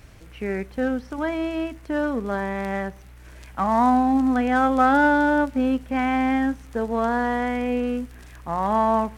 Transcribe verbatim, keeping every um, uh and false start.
You're too sweet to last, only a love he cast away. All